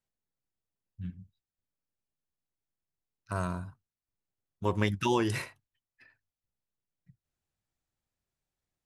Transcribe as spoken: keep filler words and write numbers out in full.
Ừ. À, một mình tôi.